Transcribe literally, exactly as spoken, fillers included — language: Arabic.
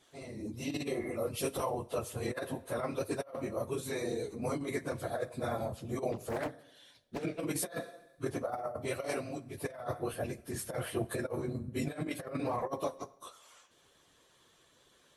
دي الأنشطة والترفيهيات والكلام ده كده بيبقى جزء مهم جدا في حياتنا في اليوم، فاهم؟ لأنه بيساعد، بتبقى بيغير المود بتاعك ويخليك تسترخي وكده، وبينمي كمان مهاراتك